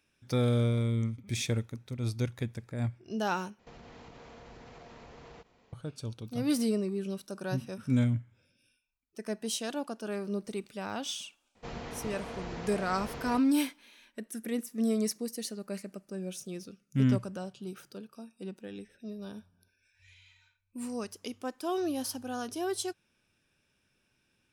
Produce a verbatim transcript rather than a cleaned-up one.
Это пещера, которая с дыркой такая. Да. Хотел туда. Я везде ненавижу на фотографиях. Да. Такая пещера, у которой внутри пляж, сверху дыра в камне. Это, в принципе, в нее не спустишься, только если подплывешь снизу. Mm. И то, когда отлив только. Или прилив, не знаю. Вот. И потом я собрала девочек.